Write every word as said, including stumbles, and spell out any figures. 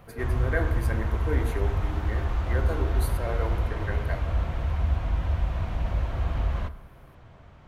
Z jednoręki zaniepokoi się pilnie i otarł usta rąbkiem rękawa.